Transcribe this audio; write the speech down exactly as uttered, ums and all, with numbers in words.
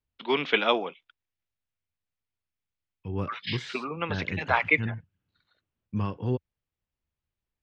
جون في الأول. هو بُص، برشلونة آآ ماسكينها دعكتها. التحكيم ما هو